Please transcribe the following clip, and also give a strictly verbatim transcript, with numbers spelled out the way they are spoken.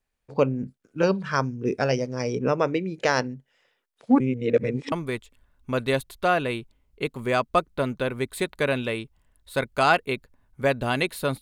ควรเริ่มทำหรืออะไรยังไงแล้วมันไม่มีการพูดਵਿੱਚ ਮਧਿਅਸਥਤਾ ਲਈ ਇੱਕ ਵਿਆਪਕ ਤੰਤਰ ਵਿਕਸਿਤ ਕਰਨ ਲਈ ਸਰਕਾਰ ਇੱਕ ਵੈਧਾਨਿਕ ਸੰਸਥਾ